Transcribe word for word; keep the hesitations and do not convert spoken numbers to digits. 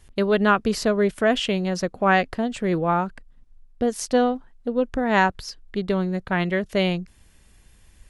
It would not be so refreshing as a quiet country walk, but still it would perhaps be doing the kinder thing.